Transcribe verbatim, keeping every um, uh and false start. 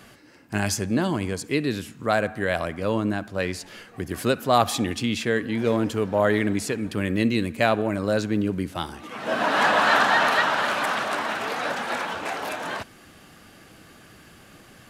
And I said, no. And he goes, it is right up your alley. Go in that place with your flip-flops and your T-shirt. You go into a bar, you're going to be sitting between an Indian, a cowboy, and a lesbian. You'll be fine.